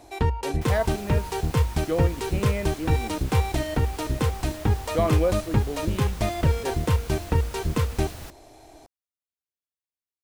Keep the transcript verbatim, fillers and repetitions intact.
and the happiness going hand in hand. John Wesley believed